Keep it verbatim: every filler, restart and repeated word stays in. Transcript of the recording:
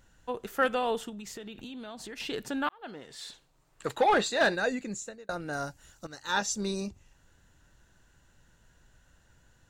For those who be sending emails, your shit's anonymous. Of course, yeah. Now you can send it on the on the Ask Me